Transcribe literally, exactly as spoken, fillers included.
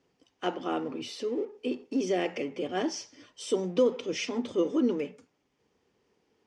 Abraham Russo et Isaac Alteras sont d'autres chantres renommés.